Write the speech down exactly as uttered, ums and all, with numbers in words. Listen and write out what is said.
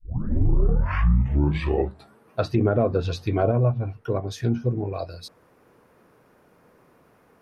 Resolt. Estimarà o desestimarà les reclamacions formulades.